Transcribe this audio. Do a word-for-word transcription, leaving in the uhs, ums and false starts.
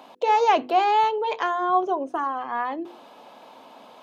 แกอย่าแกล้งไม่เอาสงสาร